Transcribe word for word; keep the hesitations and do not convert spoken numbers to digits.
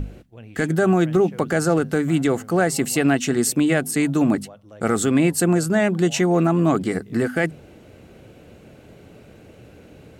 Когда мой друг показал это видео в классе, все начали смеяться и думать: разумеется, мы знаем, для чего нам ноги. Для ходьбы.